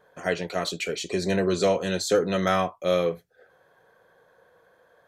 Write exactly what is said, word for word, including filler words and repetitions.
hydrogen concentration, because it's going to result in a certain amount of